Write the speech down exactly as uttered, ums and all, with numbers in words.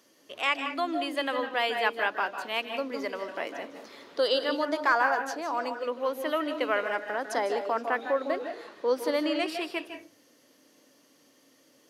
একদম রিজনেবল প্রাইসে আপনারা পাচ্ছেন, একদম রিজনেবল প্রাইসে। তো এটার মধ্যে কালার আছে অনেকগুলো, হোলসেলেও নিতে পারবেন আপনারা, চাইলে কন্ট্রাক্ট করবেন। হোলসেলে নিলে সেক্ষেত্রে